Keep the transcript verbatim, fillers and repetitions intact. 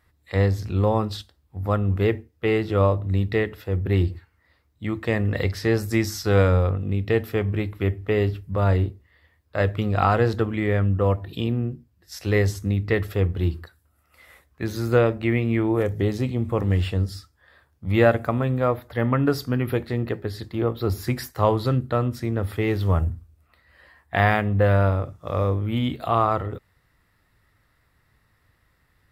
has launched one web page of knitted fabric. You can access this uh, knitted fabric web page by typing rswm dot in slash knitted fabric. This is the giving you a basic informations. We are coming of tremendous manufacturing capacity of the six thousand tons in a phase one, and uh, uh, we are